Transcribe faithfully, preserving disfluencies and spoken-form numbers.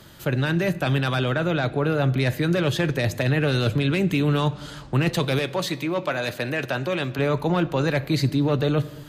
Fernández también ha valorado el acuerdo de ampliación de los ERTE hasta enero de dos mil veintiuno, un hecho que ve positivo para defender tanto el empleo como el poder adquisitivo de los